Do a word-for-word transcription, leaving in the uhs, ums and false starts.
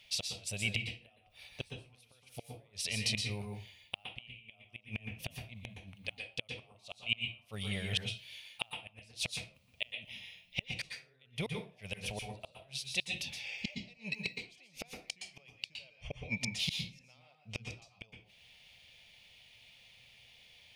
So, so that he did the first forays into uh, being a leading man for years. Uh, and, then sort of, and his career endured after this world. Others didn't. And the interesting fact, too, like, to that point, he's not the top builder.